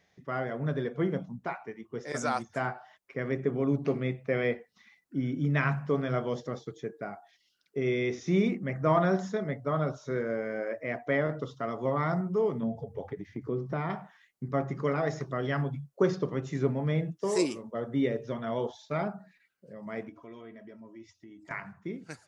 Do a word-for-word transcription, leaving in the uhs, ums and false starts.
partecipare a una delle prime puntate di questa esatto. novità che avete voluto mettere in atto nella vostra società. Eh, sì, McDonald's, McDonald's eh, è aperto, sta lavorando, non con poche difficoltà. In particolare, se parliamo di questo preciso momento, sì. Lombardia è zona rossa, ormai di colori ne abbiamo visti tanti,